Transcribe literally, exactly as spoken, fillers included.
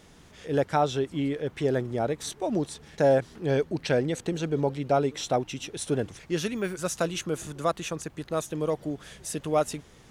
lekarzy i pielęgniarek wspomóc te uczelnie w tym, żeby mogli dalej kształcić studentów. Jeżeli my zastaliśmy w dwa tysiące piętnastym roku sytuację,